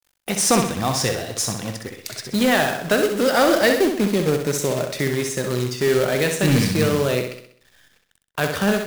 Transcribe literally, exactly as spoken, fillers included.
It's something. I'll say that. It's something. It's great. It's great. Yeah. That, that, I, I've been thinking about this a lot too recently too. I guess I just mm-hmm. feel like I've kind of